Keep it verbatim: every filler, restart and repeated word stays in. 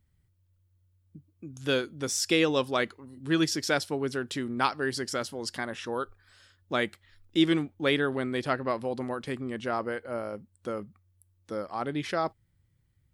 the the scale of like really successful wizard to not very successful is kind of short. Like even later when they talk about Voldemort taking a job at uh the the oddity shop,